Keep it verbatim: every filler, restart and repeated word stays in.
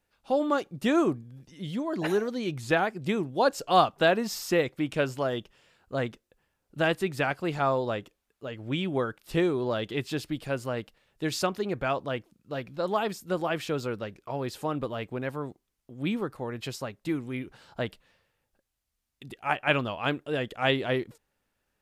Oh my, dude, you are literally exact, dude, what's up? That is sick because like, like that's exactly how like, like we work too. Like, it's just because like, there's something about like, like the lives, the live shows are like always fun, but like whenever we record, it's just like, dude, we like, I, I don't know. I'm like, I, I,